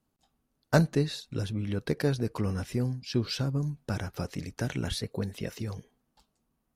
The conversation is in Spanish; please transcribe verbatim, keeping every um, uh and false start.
Antes, las bibliotecas de clonación se usaban para facilitar la secuenciación.